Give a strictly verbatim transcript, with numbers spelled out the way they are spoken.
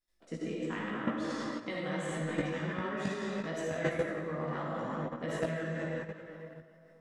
to take time out in less than nighttime hours. That's better for overall health. That's better